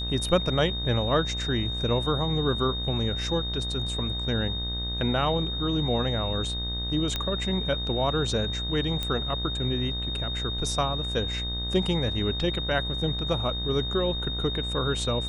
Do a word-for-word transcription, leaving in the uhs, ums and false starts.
He had spent the night in a large tree that overhung the river only a short distance from the clearing, and now in the early morning hours, he was crouching at the water's edge, waiting for an opportunity to capture Pissa the fish, thinking that he would take it back with him to the hut where the girl could cook it for herself